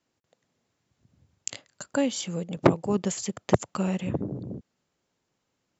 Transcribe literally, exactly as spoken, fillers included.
какая сегодня погода в сыктывкаре